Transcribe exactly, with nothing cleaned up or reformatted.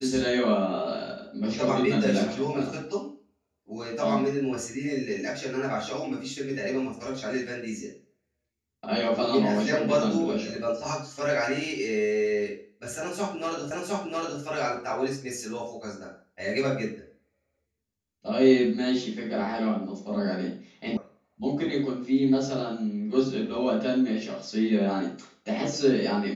نزل أيوه آه مشهور طبعًا جدًا بيبدأ يشرح لهم بالأكشن فعلًا. الخطة، وطبعًا آه. من الممثلين ال الأكشن اللي أنا باعشقهم ما فيش فيلم تقريبًا ما اتفرجتش عليه لفان ديزل. أيوه فعلًا ومن هو مشهور أفلامه جدًا برضه اللي بالأكشن. بانصحك تتفرج عليه آآ بس أنا أنصحك النهارده أنا أنصحك النهارده تتفرج على بتاع ويل سميث اللي هو فوكس ده، هيعجبك جدًا. طيب ماشي فكرة حلوة إني أتفرج عليه. أنت ممكن يكون في مثلًا جزء اللي هو تنمية شخصية يعني تحس يعني